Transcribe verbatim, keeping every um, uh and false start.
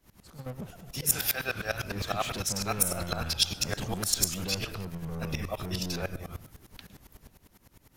Diese Fälle werden im Rahmen des transatlantischen Dialogs diskutiert, an dem auch ich teilnehme.